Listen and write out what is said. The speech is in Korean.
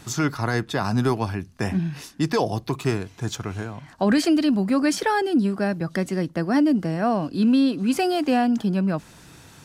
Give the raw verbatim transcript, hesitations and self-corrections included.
옷을 갈아입지 않으려고 할 때 음. 이때 어떻게 대처를 해요? 어르신들이 목욕을 싫어하는 이유가 몇 가지가 있다고 하는데요. 이미 위생에 대한 개념이 없